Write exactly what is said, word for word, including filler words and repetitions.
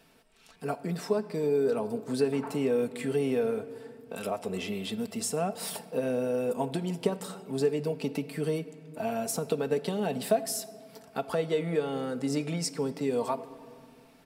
Alors, une fois que... Alors, donc, vous avez été euh, curé... Euh, alors, attendez, j'ai noté ça. Euh, en deux mille quatre, vous avez donc été curé à Saint-Thomas d'Aquin, à Halifax. Après, il y a eu un, des églises qui ont été euh,